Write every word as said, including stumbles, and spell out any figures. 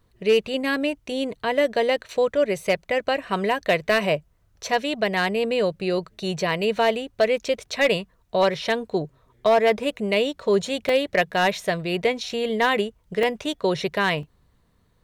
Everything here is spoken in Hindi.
रेटिना में तीन अलग अलग फोटोरिसेप्टर पर हमला करता है, छवि बनाने में उपयोग की जाने वाली परिचित छड़ें और शंकु, और अधिक नई खोजी गई प्रकाश संवेदनशील नाड़ी ग्रंथि कोशिकाएं।